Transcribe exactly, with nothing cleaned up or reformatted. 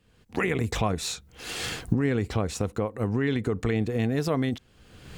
really close, really close. They've got a really good blend. And as I mentioned,